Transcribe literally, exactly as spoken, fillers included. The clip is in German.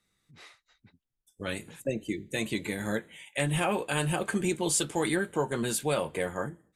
Right. Thank you. Thank you, Gerhard. And how and how can people support your program as well, Gerhard?